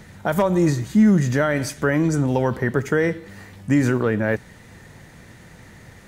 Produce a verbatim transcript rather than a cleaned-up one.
I found these huge giant springs in the lower paper tray. These are really nice.